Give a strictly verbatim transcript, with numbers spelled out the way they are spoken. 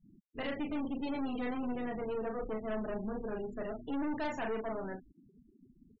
Pero dicen que tiene millones y millones de libros porque ese hombre es muy prolífero y nunca sabió por dónde.